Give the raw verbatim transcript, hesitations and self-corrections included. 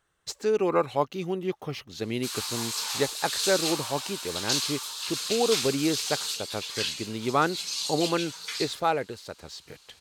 تہٕ rural hockey ہُنٛد یہِ خۄشک زمینی قٕسم، یتھ اکثر روڈ ہاکی تہِ ونان چھِ، چھُ پوٗرٕ ؤرۍ یہِ سخت سطحس پٮ۪ٹھ گِنٛدنہٕ یِوان، عموٗمَن اسفالٹ سطحس پٮ۪ٹھ۔